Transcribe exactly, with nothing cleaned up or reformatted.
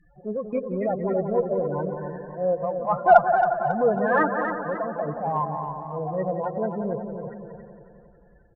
คุณก็คิดนี้แหละคุณเลยพูดอย่างนั้นเออเขาบอกสองหมื่นนะไม่ต้องใส่ซองเออไม่ทำร้ายเพื่อนที่